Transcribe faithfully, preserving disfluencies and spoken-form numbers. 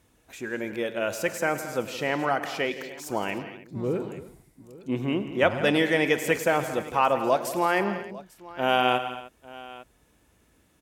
You're going to get uh, six ounces of Shamrock Shake slime. What? Mm-hmm. Yep. Then you're going to get six ounces of Pot of Luck slime. Uh,